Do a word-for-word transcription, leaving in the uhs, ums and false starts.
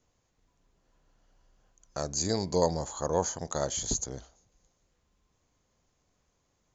один дома в хорошем качестве